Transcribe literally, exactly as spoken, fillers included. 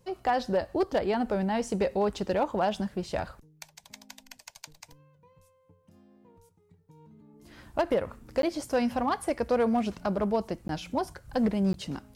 Каждое утро я напоминаю себе о четырех важных вещах. Во-первых, количество информации, которую может обработать наш мозг, ограничено.